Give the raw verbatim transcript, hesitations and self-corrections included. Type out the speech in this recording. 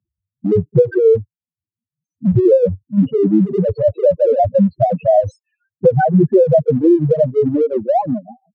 Twitter, via usually we do the talk about that on this podcast. But how do you feel about the Blues that have been really wrong now?